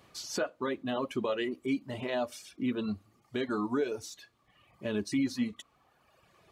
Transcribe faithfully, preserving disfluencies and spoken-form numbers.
set right now to about eight, eight and a half, even bigger wrist, and it's easy